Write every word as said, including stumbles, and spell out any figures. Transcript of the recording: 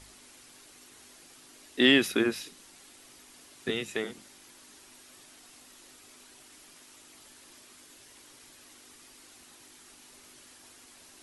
Isso, isso. Sim, sim.